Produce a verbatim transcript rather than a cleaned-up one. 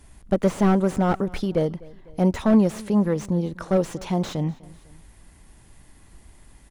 But the sound was not repeated, and Tonia's fingers needed close attention.